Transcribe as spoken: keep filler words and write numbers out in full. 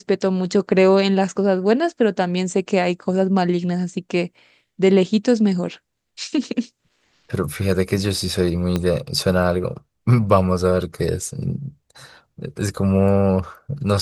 respeto mucho, creo en las cosas buenas, pero también sé que hay cosas malignas, así que de lejitos mejor. Pero fíjate que yo sí soy muy de, suena algo, vamos a ver qué es. Es como, no